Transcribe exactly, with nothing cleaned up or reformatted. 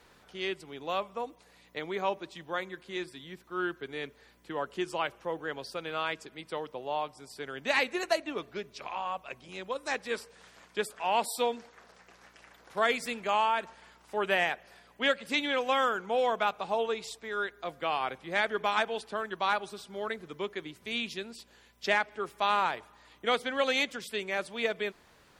kids, and we love them. And we hope that you bring your kids to youth group and then to our Kids Life program on Sunday nights. It meets over at the Logsdon Center. And hey, didn't they do a good job again? Wasn't that just, just awesome? Praising God for that. We are continuing to learn more about the Holy Spirit of God. If you have your Bibles, turn your Bibles this morning to the book of Ephesians, chapter five. You know, it's been really interesting as we have been